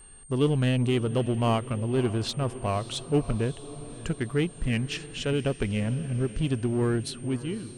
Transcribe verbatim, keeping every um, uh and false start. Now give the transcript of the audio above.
The little man gave a double knock on the lid of his snuff-box, opened it, took a great pinch, shut it up again, and repeated the words, "With you."